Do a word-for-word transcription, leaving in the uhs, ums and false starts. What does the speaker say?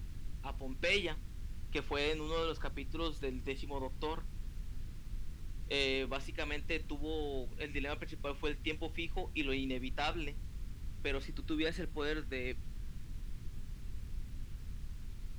a Pompeya, que fue en uno de los capítulos del décimo Doctor. Eh, básicamente tuvo, el dilema principal fue el tiempo fijo y lo inevitable, pero si tú tuvieras el poder de